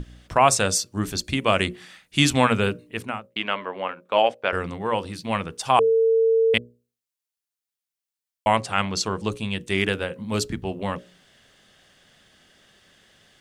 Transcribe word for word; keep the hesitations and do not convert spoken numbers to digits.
process, Rufus Peabody, he's one of the, if not the number one golf bettor in the world, he's one of the top. A long time was sort of looking at data that most people weren't